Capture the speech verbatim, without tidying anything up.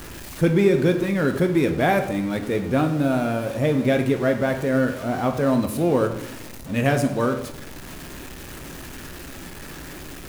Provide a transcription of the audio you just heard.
Could be a good thing or it could be a bad thing. Like they've done, uh, hey, we got to get right back there, uh, out there on the floor, and it hasn't worked.